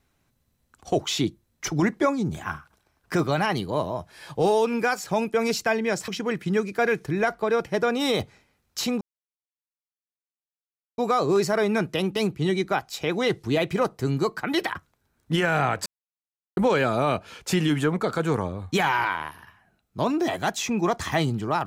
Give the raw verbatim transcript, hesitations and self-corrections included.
혹시 죽을 병이냐? 그건 아니고 온갖 성병에 시달리며 삼십오 일 비뇨기과를 들락거려 대더니 친구가 의사로 있는 땡땡 비뇨기과 최고의 브이아이피로 등극합니다. 야, 뭐야, 진료비 좀 깎아줘라. 야, 넌 내가 친구라 다행인 줄 알아?